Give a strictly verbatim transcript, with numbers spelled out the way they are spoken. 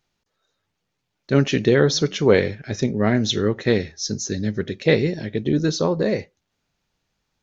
Don't you dare switch away. I think rhymes are ok. Since they never decay, I could do this all day.